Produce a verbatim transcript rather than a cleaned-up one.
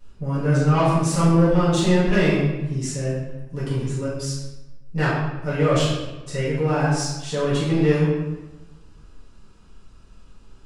One doesn't often stumble upon champagne, he said, licking his lips. Now, Alyosha, take a glass, show what you can do.